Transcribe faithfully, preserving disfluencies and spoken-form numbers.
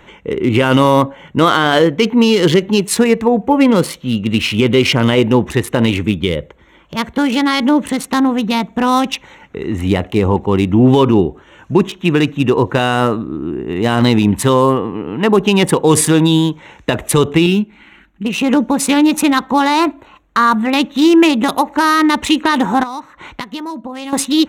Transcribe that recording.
Že ano, no a teď mi řekni, co je tvou povinností, když jedeš a najednou přestaneš vidět. Jak to, že najednou přestanu vidět? Proč? Z jakéhokoliv důvodu. Buď ti vletí do oka, já nevím co, nebo ti něco oslní, tak co ty? Když jedu po silnici na kole a vletí mi do oka například hroch, tak je mou povinností